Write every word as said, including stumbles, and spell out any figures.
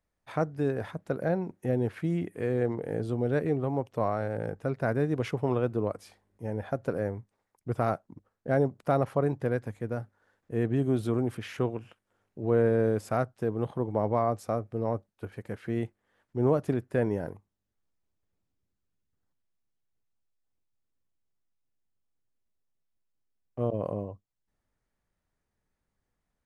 حد حتى الآن يعني في آم، زملائي اللي هم بتوع آه، تالتة إعدادي بشوفهم لغاية دلوقتي، يعني حتى الآن بتاع يعني بتاع نفرين تلاتة كده. آه، بيجوا يزوروني في الشغل، وساعات بنخرج مع بعض، ساعات بنقعد في كافيه من وقت للتاني يعني. اه اه.